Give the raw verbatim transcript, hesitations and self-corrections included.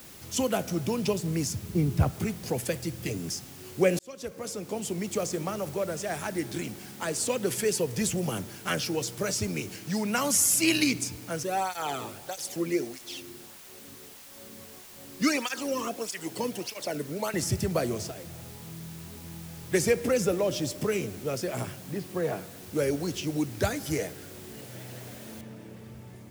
so that you don't just misinterpret prophetic things. When such a person comes to meet you as a man of God and say, I had a dream, I saw the face of this woman and she was pressing me, you now seal it and say, ah, that's truly a witch. You imagine what happens if you come to church and the woman is sitting by your side. They say, praise the Lord, she's praying. You say, ah, this prayer, you are a witch, you would die here.